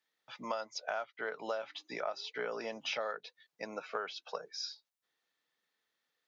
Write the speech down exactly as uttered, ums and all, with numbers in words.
months after it left the Australian chart in the first place.